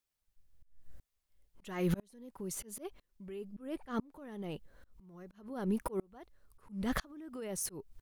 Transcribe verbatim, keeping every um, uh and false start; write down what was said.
ড্ৰাইভাৰজনে কৈছে যে ব্ৰেকবোৰে কাম কৰা নাই। মই ভাবোঁ আমি ক'ৰবাত খুন্দা খাবলৈ গৈ আছোঁ।